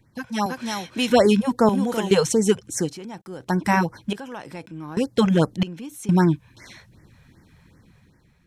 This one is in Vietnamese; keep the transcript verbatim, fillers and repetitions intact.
khác nhau. khác nhau. Vì vậy, nhu cầu nhu mua cầu... vật liệu xây dựng, sửa chữa nhà cửa tăng cao như các loại gạch ngói, tôn lợp, đinh vít, xi măng.